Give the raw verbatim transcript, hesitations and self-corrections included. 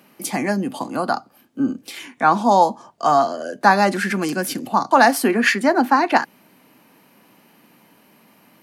前任女朋友的。嗯，然后呃，大概就是这么一个情况。后来随着时间的发展，